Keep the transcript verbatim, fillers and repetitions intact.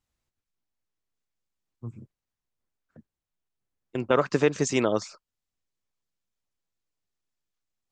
انت رحت فين في سينا اصلا؟